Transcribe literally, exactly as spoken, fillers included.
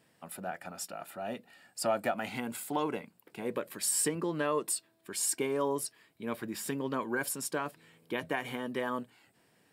for that kind of stuff, right? So I've got my hand floating, okay? But for single notes, for scales, you know, for these single note riffs and stuff, get that hand down,